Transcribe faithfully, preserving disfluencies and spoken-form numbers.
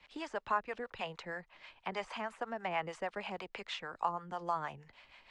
He is a popular painter, and as handsome a man as ever had a picture on the line.